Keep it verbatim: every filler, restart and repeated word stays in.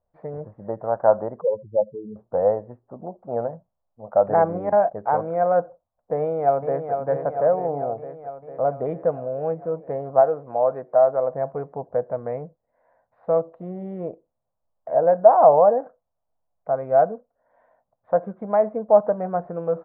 sim. Você se deita na cadeira e coloca os apoios nos pés, isso tudo não tinha, né? Uma cadeira A de minha, a pessoa. minha ela tem, ela desce, desce até o. Ela deita muito, tem vários modos e tal, ela tem apoio pro pé também. Só que ela é da hora, tá ligado? Só que o que mais importa mesmo assim no meu